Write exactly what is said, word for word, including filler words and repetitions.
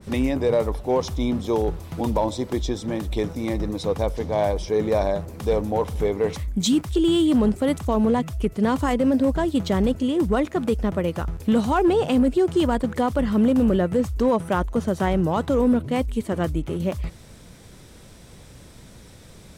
नहीं है। There are of course teams जो उन बाउंसी पिचेस में खेलती हैं, जिनमें साउथ अफ्रीका है, ऑस्ट्रेलिया है, दे आर मोर फेवरेट्स। जीत के लिए ये मुनफरिद फार्मूला कितना फायदेमंद होगा, ये जानने के लिए वर्ल्ड कप देखना पड़ेगा। लाहौर में अहमदियों की इबादतगाह पर हमले में मुलव्विस दो अफराद को सजाए मौत और उम्र कैद की सजा दी गई है।